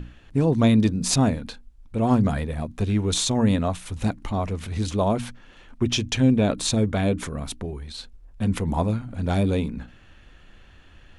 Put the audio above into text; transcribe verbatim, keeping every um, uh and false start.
The old man didn't say it, but I made out that he was sorry enough for that part of his life which had turned out so bad for us boys, and for Mother and Aileen.